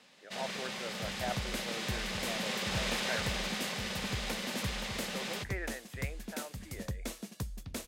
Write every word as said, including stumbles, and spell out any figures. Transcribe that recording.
you know, all sorts of uh, capital closures as well as uh, retirement. So located in Jamestown, P A,